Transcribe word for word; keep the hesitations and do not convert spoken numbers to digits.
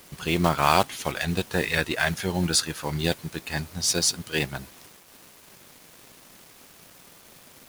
Im Bremer Rat vollendete er die Einführung des reformierten Bekenntnisses in Bremen.